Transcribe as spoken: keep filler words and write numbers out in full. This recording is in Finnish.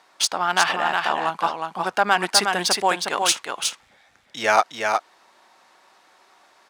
vaan nähdä, että ollaanko, onko tämä nyt sitten se poikkeus. Ja, ja